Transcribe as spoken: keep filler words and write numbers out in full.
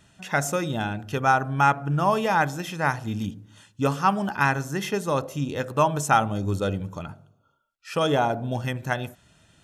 کسایی هستند که بر مبنای ارزش تحلیلی یا همون ارزش ذاتی اقدام به سرمایه گذاری میکنن. شاید مهمترین